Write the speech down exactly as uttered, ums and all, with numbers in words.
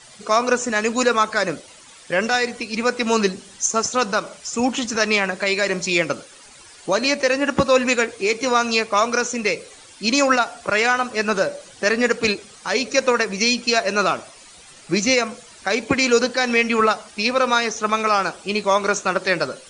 കോൺഗ്രസിന് അനുകൂലമാക്കാനും രണ്ടായിരത്തി ഇരുപത്തി മൂന്നിൽ സശ്രദ്ധം സൂക്ഷിച്ചു തന്നെയാണ് കൈകാര്യം ചെയ്യേണ്ടത്. വലിയ തെരഞ്ഞെടുപ്പ് തോൽവികൾ ഏറ്റുവാങ്ങിയ കോൺഗ്രസിന്റെ ഇനിയുള്ള പ്രയാണം എന്നത് തെരഞ്ഞെടുപ്പിൽ ഐക്യത്തോടെ വിജയിക്കുക എന്നതാണ്. വിജയം കൈപ്പിടിയിൽ ഒതുക്കാൻ വേണ്ടിയുള്ള തീവ്രമായ ശ്രമങ്ങളാണ് ഇനി കോൺഗ്രസ് നടത്തേണ്ടത്.